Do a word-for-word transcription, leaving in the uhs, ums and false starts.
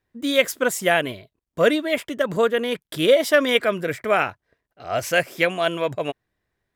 दि express याने परिवेष्टितभोजने केशमेकं दृष्ट्वा असह्यम् अन्वभवम्।